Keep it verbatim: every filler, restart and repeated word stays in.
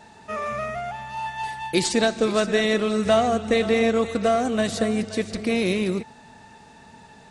इशरत वदे रुलदा तेरे रुख दा नशा चिटके